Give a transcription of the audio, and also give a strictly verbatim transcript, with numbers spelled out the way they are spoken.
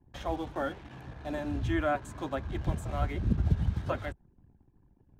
shoulder throw, and then Judo it's called like Ippon Tsunagi. It's like